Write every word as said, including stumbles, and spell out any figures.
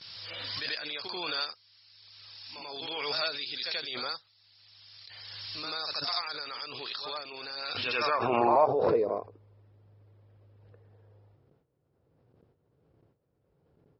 بأن يكون موضوع هذه الكلمة ما قد أعلن عنه إخواننا جزاهم الله خيرا.